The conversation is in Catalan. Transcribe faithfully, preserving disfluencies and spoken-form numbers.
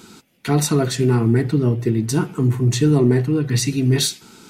Cal seleccionar el mètode a utilitzar en funció del mètode que sigui més